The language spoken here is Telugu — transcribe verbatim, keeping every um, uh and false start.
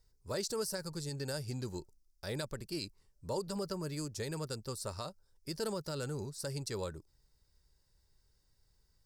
వైష్ణవ శాఖకు చెందిన హిందువు, అయినప్పటికీ బౌద్ధమతం మరియు జైనమతంతో సహా ఇతర మతాలను సహించేవాడు.